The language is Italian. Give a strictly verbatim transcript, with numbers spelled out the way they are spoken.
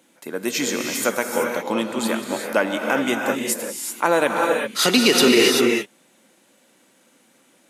La decisione è stata accolta con entusiasmo dagli ambientalisti. All'Arabia.